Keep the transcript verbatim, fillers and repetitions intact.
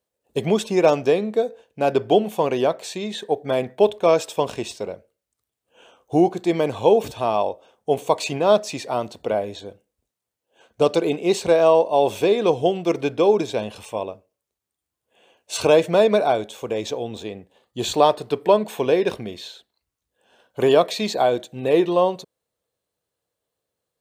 Ik moest hieraan denken na de bom van reacties op mijn podcast van gisteren. Hoe ik het in mijn hoofd haal om vaccinaties aan te prijzen. Dat er in Israël al vele honderden doden zijn gevallen. Schrijf mij maar uit voor deze onzin, je slaat het de plank volledig mis. Reacties uit Nederland,